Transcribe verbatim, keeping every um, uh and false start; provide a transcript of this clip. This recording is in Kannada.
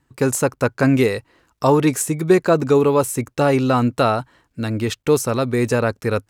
ಕೆಲ್ಸಕ್ ತಕ್ಕಂಗೆ ಅವ್ರಿಗ್ ಸಿಗ್ಬೇಕಾದ್ ಗೌರವ ಸಿಗ್ತಾ ಇಲ್ಲ ಅಂತ ನಂಗೆಷ್ಟೋ ಸಲ ಬೇಜಾರಾಗ್ತಿರತ್ತೆ.